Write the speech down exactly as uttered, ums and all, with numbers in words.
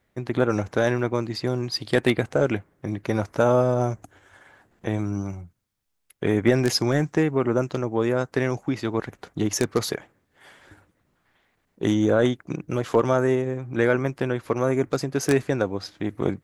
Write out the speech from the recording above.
Gente, claro, no está en una condición psiquiátrica estable, en el que no estaba em, eh, bien de su mente y por lo tanto no podía tener un juicio correcto. Y ahí se procede. Y ahí no hay forma de, legalmente no hay forma de que el paciente se defienda, pues, y, pues,